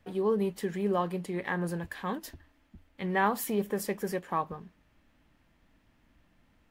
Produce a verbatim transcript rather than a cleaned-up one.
you will need to re-log into your Amazon account and now see if this fixes your problem.